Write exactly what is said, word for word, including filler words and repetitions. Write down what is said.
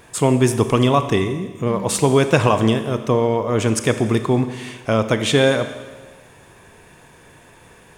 Slon bys doplnila ty, oslovujete hlavně to ženské publikum, takže